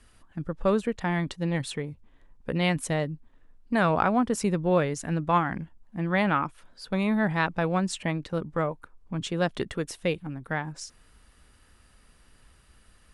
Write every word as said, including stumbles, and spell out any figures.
and proposed retiring to the nursery, but Nan said, "No, I want to see the boys and the barn," and ran off, swinging her hat by one string till it broke when she left it to its fate on the grass.